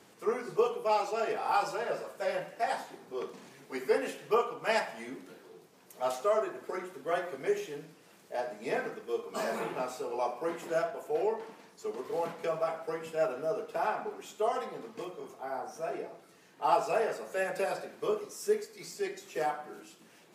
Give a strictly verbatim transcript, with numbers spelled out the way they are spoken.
through the book of Isaiah. Isaiah is a fantastic book. We finished the book of Matthew. I started to preach the Great Commission at the end of the book of Matthew. And I said, well, I've preached that before, so we're going to come back and preach that another time. But we're starting in the book of Isaiah. Isaiah is a fantastic book. It's sixty-six chapters.